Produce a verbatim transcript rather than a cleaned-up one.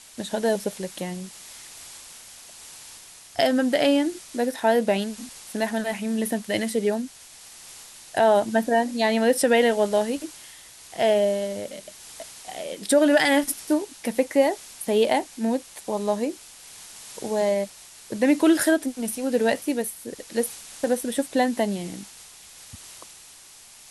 مش هقدر اوصف لك يعني. آه، مبدئيا درجة حرارة أربعين. بسم الله الرحمن الرحيم، لسه مبدأناش اليوم. اه مثلا يعني ما رضيتش ابالغ والله. آه الشغل بقى نفسه كفكرة سيئة موت والله. وقدامي كل الخطط اني اسيبه دلوقتي، بس لسه بس بشوف بلان تانية يعني.